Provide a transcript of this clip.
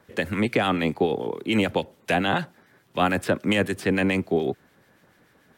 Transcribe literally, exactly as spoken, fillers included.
että mikä on niin kuin in ja pop tänään, vaan että sä mietit sinne niin kuin